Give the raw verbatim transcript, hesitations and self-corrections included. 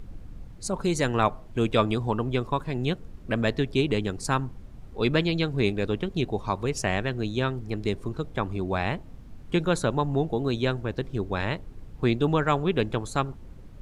Sau khi sàng lọc, lựa chọn những hộ nông dân khó khăn nhất, đảm bảo tiêu chí để nhận sâm, Ủy ban Nhân dân huyện đã tổ chức nhiều cuộc họp với xã và người dân nhằm tìm phương thức trồng hiệu quả. Trên cơ sở mong muốn của người dân về tính hiệu quả, huyện Tumorong quyết định trồng sâm